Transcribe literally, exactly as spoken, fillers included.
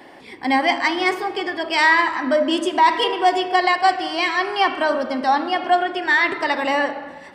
અને હવે અહીંયા શું કીધું તો કે આ બીજી બાકીની બધી કલાક હતી એ અન્ય પ્રવૃત્તિ, તો અન્ય પ્રવૃત્તિમાં આઠ કલાક એટલે